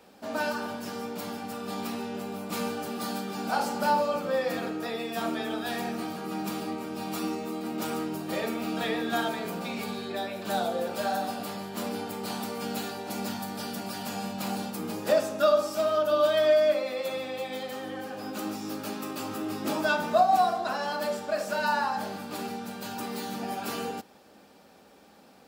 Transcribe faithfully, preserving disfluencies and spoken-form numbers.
hasta volverte a perder entre la mentira y la verdad. Esto solo es una forma de expresar